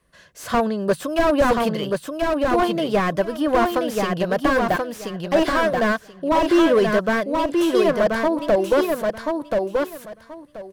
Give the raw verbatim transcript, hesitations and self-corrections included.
ꯁꯥꯎꯅꯤꯡꯕ ꯁꯨꯡꯌꯥꯎ ꯌꯥꯎꯈꯤꯗ꯭ꯔꯤ꯫ ꯃꯣꯏꯅ ꯌꯥꯗꯕꯒꯤ ꯋꯥꯐꯝꯁꯤꯡꯒꯤ ꯃꯇꯥꯡꯗ ꯑꯩꯍꯥꯛꯅ ꯋꯥꯕꯤꯔꯣꯏꯗꯕ ꯅꯤꯡꯊꯤꯅ ꯃꯊꯧ ꯇꯧꯕ